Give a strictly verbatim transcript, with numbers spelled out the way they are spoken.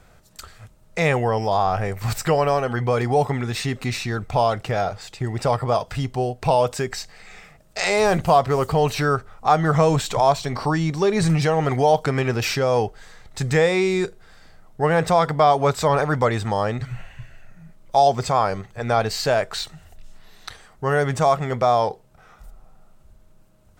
And we're live. What's going on, everybody? Welcome to the Sheep Get Sheared podcast. Here we talk about people, politics, and popular culture. I'm your host, Austin Creed. Ladies and gentlemen, welcome into the show. Today, we're going to talk about what's on everybody's mind all the time, and that is sex. We're going to be talking about